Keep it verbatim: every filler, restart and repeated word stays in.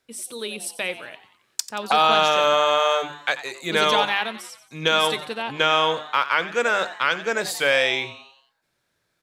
is least favorite? That was a question. Um, I, you was know, it John Adams? No, stick to that? No. I, I'm gonna, I'm gonna say,